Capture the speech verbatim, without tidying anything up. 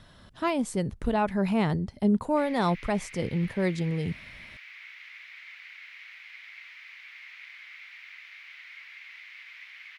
Hyacinth put out her hand, and Coronel pressed it encouragingly.